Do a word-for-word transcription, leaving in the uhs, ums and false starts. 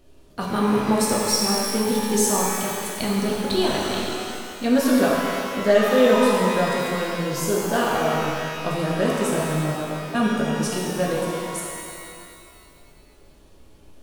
Att man måste också ha en viktig sak att ändå rapportera kring. Ja, men såklart. Och därför är det också bra att vi får en ny sida av, av hela berättelsen. Vänta, vi skriver väldigt